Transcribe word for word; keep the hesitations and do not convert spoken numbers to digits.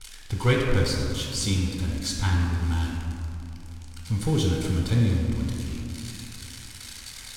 The great personage seemed an expanded man, unfortunate from a technical point of view.